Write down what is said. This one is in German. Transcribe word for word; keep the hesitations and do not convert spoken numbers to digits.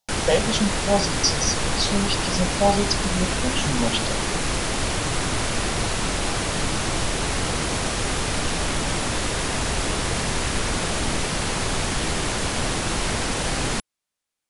belgischen Vorsitzes, wozu ich diesen Vorsitz beglückwünschen möchte.